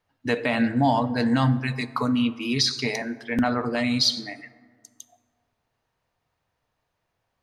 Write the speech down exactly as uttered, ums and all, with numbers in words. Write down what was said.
Depèn molt del nombre de conidis que entren a l'organisme.